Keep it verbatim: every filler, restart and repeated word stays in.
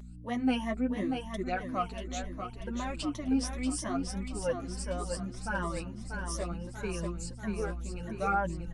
When they had removed they had to their cottage, the merchant and his three sons employed themselves in ploughing and sowing the fields and working in the garden.